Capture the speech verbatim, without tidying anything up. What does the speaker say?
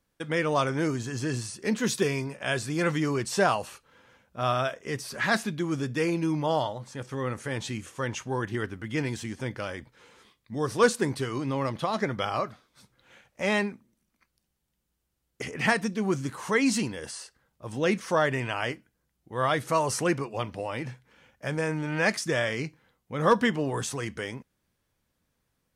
that made a lot of news is as interesting as the interview itself. Uh, it has to do with the denouement. I'm going to throw in a fancy French word here at the beginning so you think I'm worth listening to and know what I'm talking about. And it had to do with the craziness of late Friday night, where I fell asleep at one point, and then the next day, when her people were sleeping,